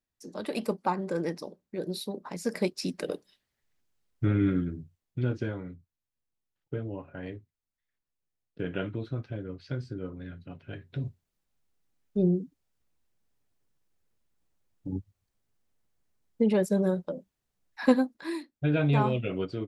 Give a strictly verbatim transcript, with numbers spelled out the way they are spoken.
知道就一个班的那种人数还是可以记得的。嗯，那这样规模还对，人不算太多，三十个没有到太多。嗯，嗯，就觉得真的很，那这样你有没有要忍不住